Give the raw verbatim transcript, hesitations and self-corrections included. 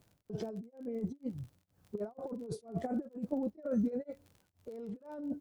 alcaldía de Medellín, liderado por nuestro alcalde Federico Gutiérrez, viene el gran